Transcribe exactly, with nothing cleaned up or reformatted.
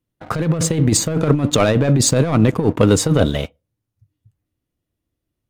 ପାଖରେ ବସାଇ ବିଷୟକର୍ମ ଚଳାଇବା ବିଷୟରେ ଅନେକ ଉପଦେଶ ଦେଲେ।